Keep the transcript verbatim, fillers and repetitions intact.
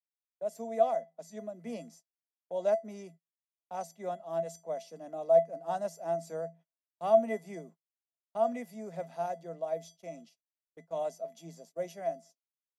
That's who we are as human beings. Well, let me ask you an honest question, and I'd like an honest answer. How many of you, how many of you have had your lives changed because of Jesus? Raise your hands.